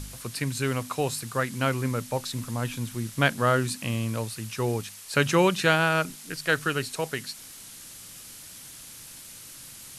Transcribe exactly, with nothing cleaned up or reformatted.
for Tim Tszyu, and of course the great No Limit Boxing Promotions with Matt Rose and obviously George. So George, uh, let's go through these topics.